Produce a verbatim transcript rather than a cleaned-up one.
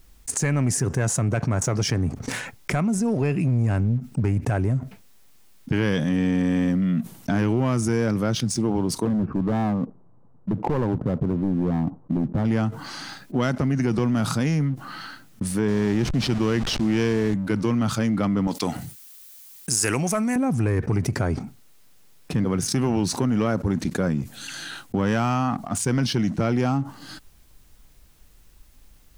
סצנה מסרטי הסנדק מהצד השני. כמה זה עורר עניין באיטליה? תראה, האירוע הזה, הלוויה של סילבו ברלוסקוני, משודר בכל ערוצי הטלוויזיה באיטליה. הוא היה תמיד גדול מהחיים, ויש מי שדואג שהוא יהיה גדול מהחיים גם במותו. זה לא מובן מאליו לפוליטיקאי. כן, אבל סילבו ברלוסקוני לא היה פוליטיקאי. הוא היה הסמל של איטליה,